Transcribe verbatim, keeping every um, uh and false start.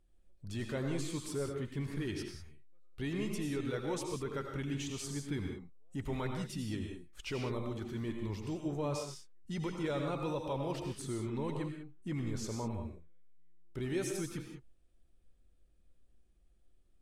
Диакониссу церкви Кенхрейской. Примите ее для Господа как прилично святым, и помогите ей, в чем она будет иметь нужду у вас, ибо и она была помощницей многим и мне самому. Приветствуйте